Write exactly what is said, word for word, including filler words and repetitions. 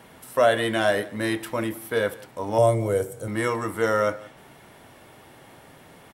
Friday night, May twenty-fifth, along with Emil Rivera